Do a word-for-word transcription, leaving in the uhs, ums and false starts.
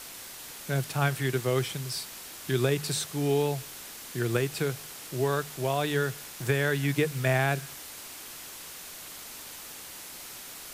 You don't have time for your devotions. You're late to school. You're late to work. While you're there, you get mad.